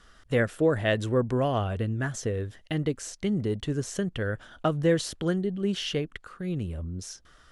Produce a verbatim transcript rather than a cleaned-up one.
Their foreheads were broad and massive, and extended to the center of their splendidly shaped craniums.